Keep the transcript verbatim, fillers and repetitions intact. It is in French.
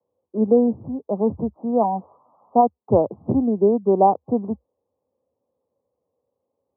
Il est ici restitué en fac similé de la publication.